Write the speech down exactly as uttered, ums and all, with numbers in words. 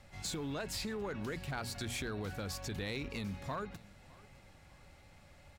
So let's hear what Rick has to share with us today in part